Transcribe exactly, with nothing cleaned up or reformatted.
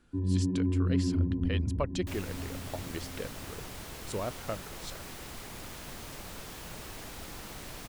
Sister Teresa depends particularly upon Miss Denver, so I've heard her say.